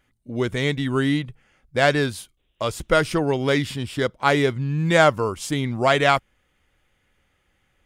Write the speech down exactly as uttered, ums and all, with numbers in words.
with Andy Reid, that is a special relationship I have never seen right after.